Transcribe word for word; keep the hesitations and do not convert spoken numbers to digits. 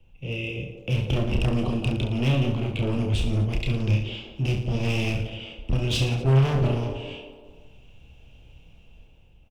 eh, espero que está muy contento con él. Yo creo que bueno, pues es una cuestión de, de poder ponerse de acuerdo, pero